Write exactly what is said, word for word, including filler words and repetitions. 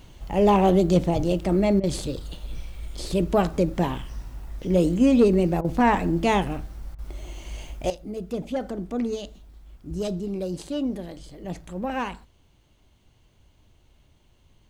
Alors avec il fallait quand même se se porter pas les guli me va fa encara e mette fioc al polier dia din lei cendres les trobarai